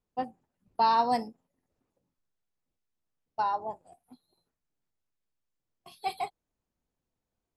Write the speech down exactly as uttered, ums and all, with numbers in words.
बस बावन। बावन है।